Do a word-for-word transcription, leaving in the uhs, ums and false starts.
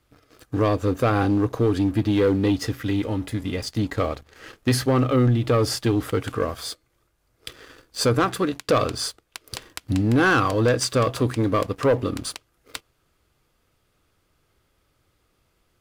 rather than recording video natively onto the S D card. This one only does still photographs. So that's what it does. Now let's start talking about the problems.